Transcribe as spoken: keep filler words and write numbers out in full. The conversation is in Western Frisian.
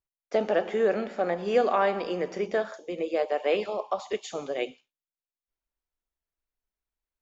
Temperatueren fan in hiel ein yn 'e tritich binne earder regel as útsûndering.